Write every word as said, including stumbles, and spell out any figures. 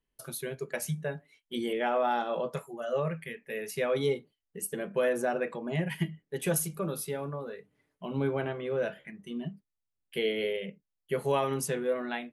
construyendo tu casita y llegaba otro jugador que te decía, oye, este, ¿me puedes dar de comer? De hecho, así conocí a uno de, a un muy buen amigo de Argentina, que yo jugaba en un servidor online